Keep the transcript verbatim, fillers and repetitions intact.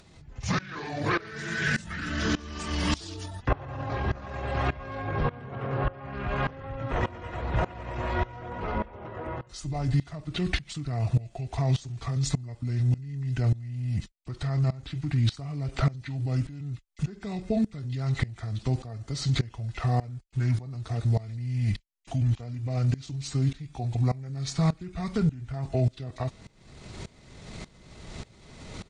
สบายดีครับพระเจ้าทิพย์สุดาหัวข้อข่าวสำคัญสำหรับแรงวันนี้มีดังนี้ประธานาธิบดีสหรัฐท่านโจไบเดนได้กล่าวป้องกันอย่างแข่งขันต่อการตัดสินใจของท่านในวันอังคารวานนี้กลุ่มตาลิบันได้สุ่มเสยที่กองกำลังนานาชาติได้พากันเดินทางออกจากอัฟ